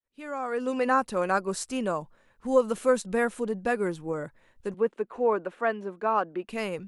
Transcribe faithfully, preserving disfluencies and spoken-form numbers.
Here are Illuminato and Agostino, who of the first barefooted beggars were, that with the cord the friends of God became.